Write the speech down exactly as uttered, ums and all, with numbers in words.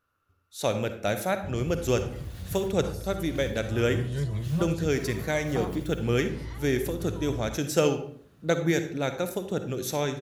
Sỏi mật tái phát nối mật ruột, phẫu thuật thoát vị bệnh đặt lưới, đồng thời triển khai nhiều kỹ thuật mới về phẫu thuật tiêu hóa chuyên sâu, đặc biệt là các phẫu thuật nội soi